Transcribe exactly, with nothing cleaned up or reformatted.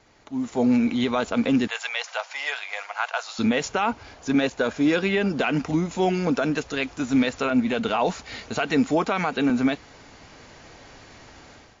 Prüfungen jeweils am Ende der Semesterferien. Man hat also Semester, Semesterferien, dann Prüfungen und dann das direkte Semester dann wieder drauf. Das hat den Vorteil, man hat in den Semester